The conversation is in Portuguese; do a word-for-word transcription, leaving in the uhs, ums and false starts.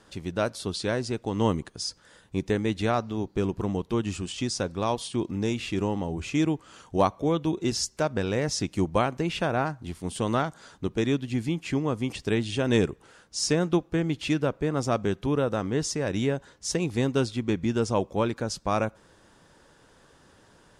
atividades sociais e econômicas. Intermediado pelo promotor de justiça Glaucio Neishiroma Oshiro, o acordo estabelece que o bar deixará de funcionar no período de vinte e um a vinte e três de janeiro, sendo permitida apenas a abertura da mercearia sem vendas de bebidas alcoólicas para